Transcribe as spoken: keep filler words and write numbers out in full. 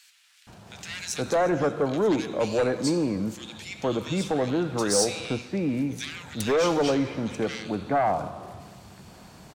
That that is at the root of what it means for the people of Israel to see their relationship with God.